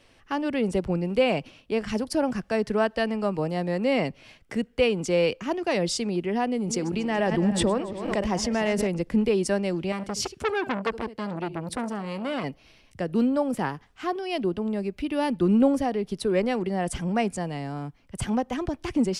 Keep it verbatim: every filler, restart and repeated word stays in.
한우를 이제 보는데 얘가 가족처럼 가까이 들어왔다는 건 뭐냐면은 그때 이제 한우가 열심히 일을 하는 이제 우리나라 농촌, 그러니까 다시 말해서 이제 근대 이전에 우리한테 식품을 공급했던 우리 농촌 사회는 그러니까 논농사, 한우의 노동력이 필요한 논농사를 기초, 왜냐하면 우리나라 장마 있잖아요. 그러니까 장마 때 한 번 딱 이제